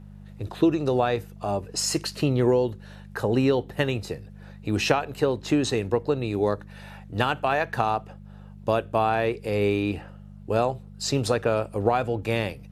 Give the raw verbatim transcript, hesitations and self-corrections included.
including the life of sixteen-year-old Khalil Pennington. He was shot and killed Tuesday in Brooklyn, New York, not by a cop, but by a, well, seems like a, a rival gang.